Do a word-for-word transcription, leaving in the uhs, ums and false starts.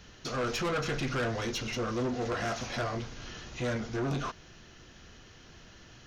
are two hundred fifty gram weights, which are a little over half a pound, and they're really cool.